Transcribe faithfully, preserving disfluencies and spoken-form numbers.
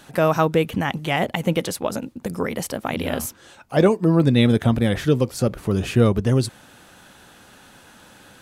go, how big can that get? I think it just wasn't the greatest of ideas. Yeah. I don't remember the name of the company. I should have looked this up before the show, but there was